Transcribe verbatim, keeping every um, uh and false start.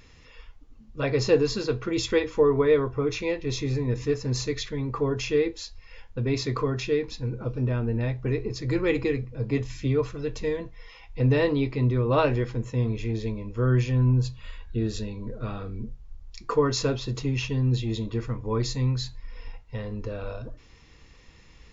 Like I said, this is a pretty straightforward way of approaching it, just using the fifth and sixth string chord shapes, the basic chord shapes, and up and down the neck. But it, it's a good way to get a, a good feel for the tune. And then you can do a lot of different things using inversions, using um, chord substitutions, using different voicings. And uh,